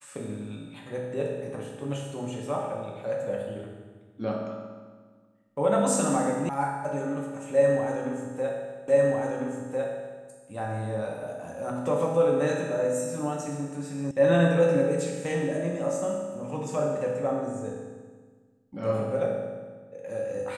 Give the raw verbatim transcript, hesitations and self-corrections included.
في الحاجات ديت انت مش بتقول ما شفتهمش صح الحاجات الاخيره؟ لا. هو انا بص انا ما عجبني قعدوا يعملوا في افلام وقعدوا يعملوا في بتاع افلام وقعدوا يعملوا في بتاع يعني آه، انا كنت افضل ان هي تبقى سيزون واحد سيزون اتنين سيزون، لان انا دلوقتي ما بقتش فاهم الانمي اصلا المفروض اتفرج بترتيب عامل ازاي. انت واخد اه. بالك؟ آه،